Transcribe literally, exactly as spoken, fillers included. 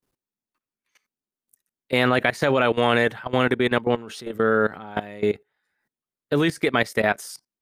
And like I said, what I wanted, I wanted to be a number one receiver. I at least get my stats